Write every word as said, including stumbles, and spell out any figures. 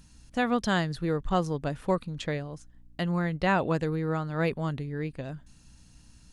Several times we were puzzled by forking trails, and were in doubt whether we were on the right one to Eureka.